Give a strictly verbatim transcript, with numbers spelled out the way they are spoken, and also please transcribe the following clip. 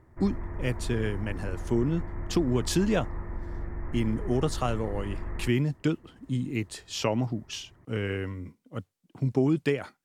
ud, at øh, man havde fundet to uger tidligere en otteogtredive-årig kvinde død i et sommerhus. Øh, og hun boede der